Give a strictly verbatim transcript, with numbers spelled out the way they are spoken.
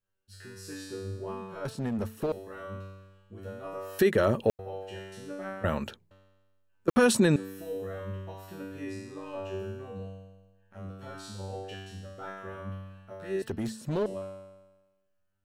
consists of one person in the foreground with another figure or object in the background. The person in the foreground often appears larger than normal, and the person or object in the background appears to be smaller.